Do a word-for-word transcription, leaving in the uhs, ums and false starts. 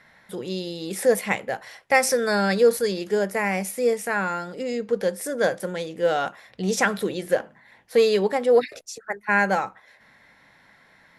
主义色彩的，但是呢，又是一个在事业上郁郁不得志的这么一个理想主义者，所以我感觉我还挺喜欢他的。